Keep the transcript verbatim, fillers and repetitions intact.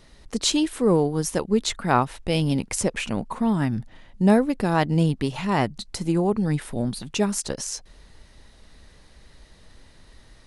The chief rule was that witchcraft being an exceptional crime, no regard need be had to the ordinary forms of justice.